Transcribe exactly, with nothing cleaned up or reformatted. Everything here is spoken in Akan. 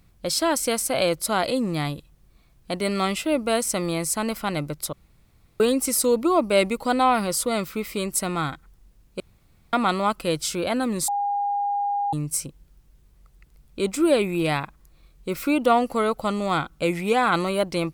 Ɛhyɛ aseɛ sɛ ɛɛtɔ a ɛnnyae. Ɛde nnɔnhwere bɛyɛ sɛ mmiɛnsa ne fa na ɛbɛtɔ. Wei nti sɛ obi wɔ baabi kɔ na wahwɛ so amfiri fie ntɛm a, ama no aka akyiri ɛnam nsu nti. Ɛduru awie a, ɛfiri dɔnkɔ rekɔ no a awie a ano yɛ den